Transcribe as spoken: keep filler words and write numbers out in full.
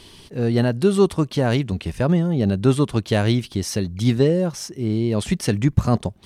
Il euh, y en a deux autres qui arrivent, donc qui est fermée, hein. Il y en a deux autres qui arrivent, qui est celle d'hiver et ensuite celle du printemps.